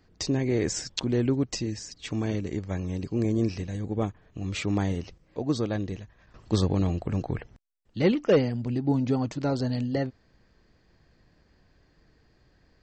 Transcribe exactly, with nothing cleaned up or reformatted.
Thina ke siculela ukuthi sichumayele ivangeli kungenye indlela yokuba ngumshumayeli okuzolandela kuzobonwa uNkulunkulu. Leli qembu libunjwe ngo two thousand eleven